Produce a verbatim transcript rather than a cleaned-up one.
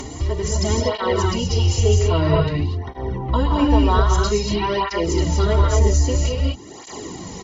For the standardized D T C code, only the last two characters define the specific